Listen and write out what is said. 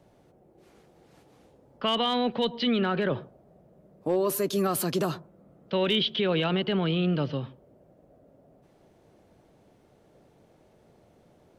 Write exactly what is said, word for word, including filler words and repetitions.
カバンをこっちに投げろ。宝石が先だ。取引をやめてもいいんだぞ。